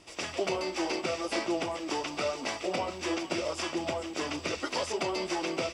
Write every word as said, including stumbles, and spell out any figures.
Woman done done, I said the man done done. Woman done get, I said the man done get. Because the man done done.